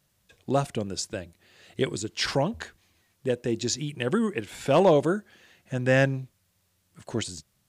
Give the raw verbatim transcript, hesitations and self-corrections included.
left on this thing. It was a trunk that they just eaten everywhere. It fell over, and then, of course, it's